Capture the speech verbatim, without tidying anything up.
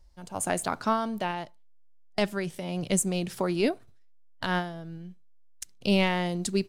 on tall size dot com that everything is made for you. Um, and we